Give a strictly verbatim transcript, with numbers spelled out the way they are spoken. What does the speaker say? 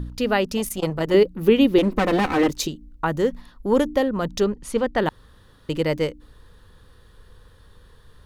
Conjunctivitis என்பது விழி வெண்படல அழற்சி, அது உறுத்தல் மற்றும் சிவத்தல் ஆகிறது.